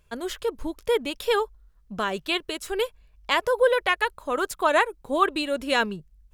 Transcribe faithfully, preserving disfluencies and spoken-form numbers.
মানুষকে ভুগতে দেখেও বাইকের পেছনে এতগুলো টাকা খরচ করার ঘোর বিরোধী আমি।